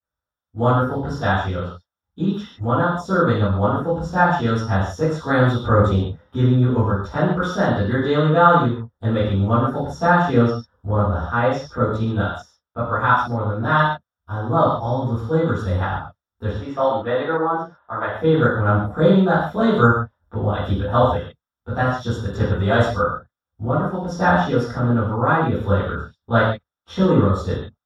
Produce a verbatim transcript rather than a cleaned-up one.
Wonderful pistachios. Each one-ounce serving of Wonderful pistachios has six grams of protein, giving you over ten percent of your daily value and making Wonderful pistachios one of the highest protein nuts. But perhaps more than that, I love all of the flavors they have. Their sea salt and vinegar ones are my favorite when I'm craving that flavor, but when I keep it healthy. But that's just the tip of the iceberg. Wonderful pistachios come in a variety of flavors, like chili roasted,